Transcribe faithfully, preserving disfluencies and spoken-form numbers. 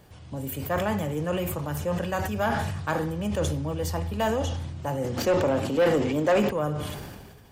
Modificarla añadiendo la información relativa a rendimientos de inmuebles alquilados, la deducción por alquiler de vivienda habitual,